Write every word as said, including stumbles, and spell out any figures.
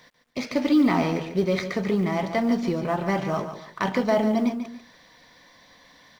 Eich cyfrinair fydd eich cyfrinair defnyddiwr arferol ar gyfer mynediad